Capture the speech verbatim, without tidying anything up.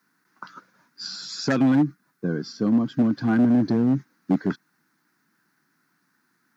Suddenly, there is so much more time in a day because